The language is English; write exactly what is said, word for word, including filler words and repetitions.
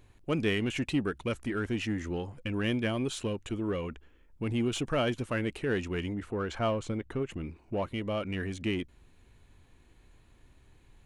One day Mister Tebrick left the earth as usual, and ran down the slope to the road, when he was surprised to find a carriage waiting before his house and a coachman walking about near his gate.